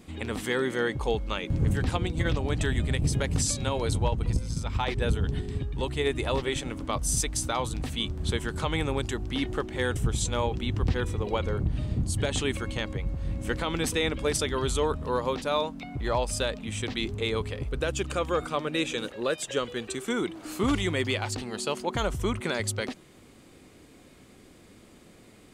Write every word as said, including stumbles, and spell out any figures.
in a very, very cold night. If you're coming here in the winter, you can expect snow as well because this is a high desert located at the elevation of about six thousand feet. So if you're coming in the winter, be prepared for snow, be prepared for the weather, especially for camping. If you're coming to stay in a place like a resort or a hotel, you're all set, you should be a-okay. But that should cover accommodation. Let's jump into food. Food, you may be asking yourself, what kind of food can I expect?